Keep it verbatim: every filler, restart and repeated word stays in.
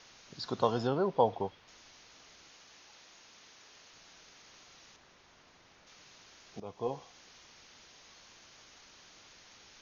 Est-ce que t'as réservé ou pas encore? D'accord.